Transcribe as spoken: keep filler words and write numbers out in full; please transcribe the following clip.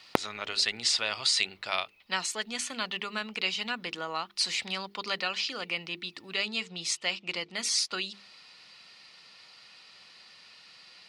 za narození svého synka. Následně se nad domem, kde žena bydlela, což mělo podle další legendy být údajně v místech, kde dnes stojí